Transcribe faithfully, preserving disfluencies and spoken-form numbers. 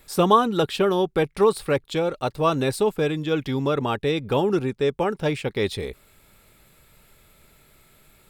સમાન લક્ષણો petrous fracture અથવા નેસોફેરિંજલ ટ્યુમર માટે ગૌણ રીતે પણ થઈ શકે છે.